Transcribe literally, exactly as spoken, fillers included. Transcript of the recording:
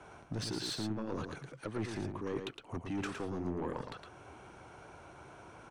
This is symbolic of everything great or beautiful in the world.